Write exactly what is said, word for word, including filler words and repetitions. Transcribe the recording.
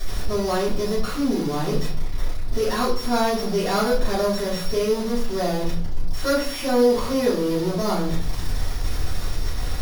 The white is a cream white. The outsides of the outer petals are stained with red, first showing clearly in the bud.